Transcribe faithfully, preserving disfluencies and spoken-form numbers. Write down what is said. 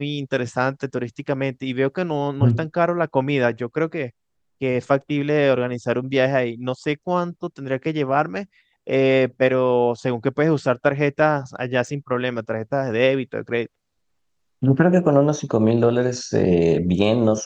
muy interesante turísticamente y veo que no, no es tan caro la comida. Yo creo que, que es factible organizar un viaje ahí. No sé cuánto tendría que llevarme, eh, pero según que puedes usar tarjetas allá sin problema, tarjetas de débito, de crédito. Yo creo que con unos cinco mil dólares, eh, bien, no